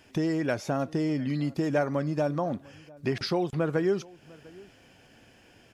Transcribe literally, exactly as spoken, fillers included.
la santé, l'unité, l'harmonie dans le monde. Des choses merveilleuses.